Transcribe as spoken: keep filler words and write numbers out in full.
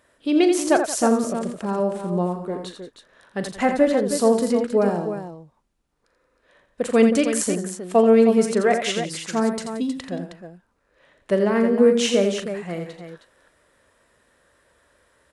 He minced up some of the fowl for Margaret, and peppered and salted it well. But when Dixon, following his directions, tried to feed her, the languid shake of head,